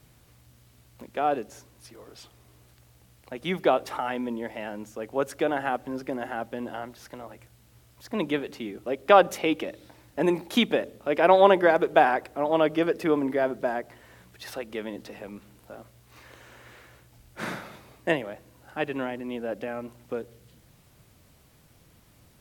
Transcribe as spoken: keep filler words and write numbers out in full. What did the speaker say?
Like, God, it's, it's yours. Like, you've got time in your hands. Like, what's going to happen is going to happen. I'm just going to, like, I'm just going to give it to you. Like, God, take it. And then keep it. Like, I don't want to grab it back. I don't want to give it to him and grab it back. But just, like, giving it to him. So, anyway, I didn't write any of that down. But